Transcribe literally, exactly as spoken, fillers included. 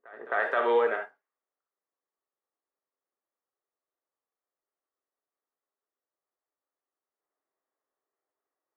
Está, está muy buena.